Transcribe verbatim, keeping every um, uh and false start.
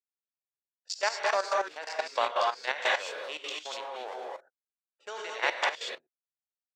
Staff Sergeant Testing Bump National eighty twenty-four. Killed in action.